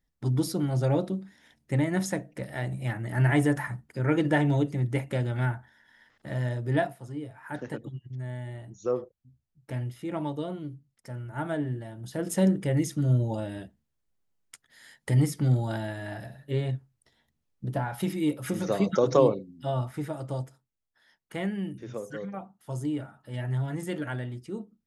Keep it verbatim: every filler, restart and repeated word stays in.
بتبص لنظراته تلاقي نفسك، يعني انا عايز اضحك، الراجل ده هيموتني من الضحك يا جماعة. آه لا فظيع. حتى كان آه بالظبط. كان في رمضان كان عمل مسلسل كان اسمه آه كان اسمه آه ايه بتاع فيفي فيفي فيفا زعطاطا قطاطا. ولا اه فيفا قطاطا. كان فيفا قطاطا؟ الصراحة فظيع يعني. هو نزل على اليوتيوب،